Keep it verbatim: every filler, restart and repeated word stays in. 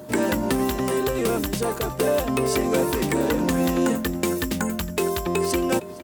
Leo mzaka pe, singa fika mwe. Singa